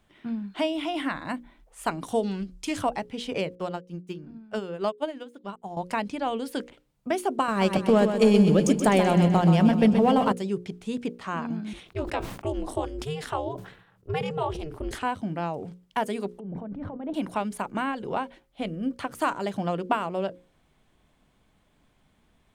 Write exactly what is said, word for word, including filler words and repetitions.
ให้ให้หาสังคมที่เขา appreciate ตัวเราจริงๆเออเราก็เลยรู้สึกว่าอ๋อการที่เรารู้สึกไม่สบายกับตัวเองหรือว่าจิตใจเราในตอนนี้มันเป็นเพราะว่าเราอาจจะอยู่ผิดที่ผิดทางอยู่กับกลุ่มคนที่เขาไม่ได้มองเห็นคุณค่าของเราอาจจะอยู่กับกลุ่มคนที่เขาไม่ได้เห็นความสามารถหรือว่าเห็นทักษะอะไรของเราหรือเปล่าเรา